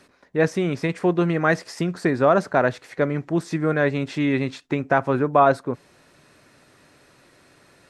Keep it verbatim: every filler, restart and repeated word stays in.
E assim, se a gente for dormir mais que cinco seis horas, cara, acho que fica meio impossível, né, a gente, a gente tentar fazer o básico.